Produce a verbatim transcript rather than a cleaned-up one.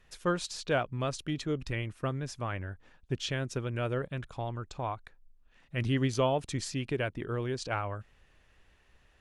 The first step must be to obtain from Miss Viner the chance of another and calmer talk, and he resolved to seek it at the earliest hour.